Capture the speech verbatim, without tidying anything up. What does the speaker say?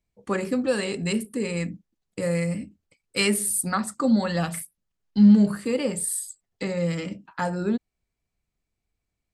por ejemplo, de, de este, eh, es más como las mujeres eh, adultas